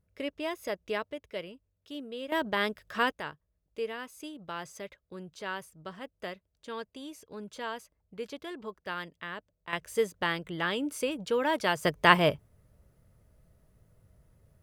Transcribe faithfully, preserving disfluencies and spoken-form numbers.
कृपया सत्यापित करें कि मेरा बैंक खाता तिरासी बासठ उनचास बहत्तर चौंतीस उनचास डिजिटल भुगतान ऐप एक्सिस बैंक लाइन से जोड़ा जा सकता है।